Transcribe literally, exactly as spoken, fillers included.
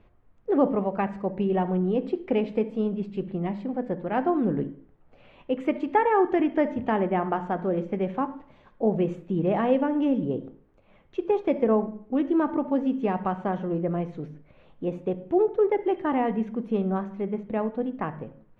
Nu vă provocați copiii la mânie, ci creșteți-i în disciplina și învățătura Domnului. Exercitarea autorității tale de ambasador este, de fapt, o vestire a Evangheliei. Citește, te rog, ultima propoziție a pasajului de mai sus. Este punctul de plecare al discuției noastre despre autoritate.